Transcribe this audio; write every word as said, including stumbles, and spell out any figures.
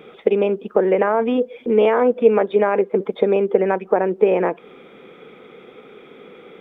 esperimenti con le navi, neanche immaginare semplicemente le navi quarantena.